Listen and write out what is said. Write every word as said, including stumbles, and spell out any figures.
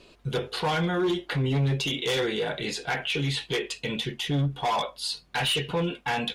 The primary community area is actually split into two parts: Ashipun and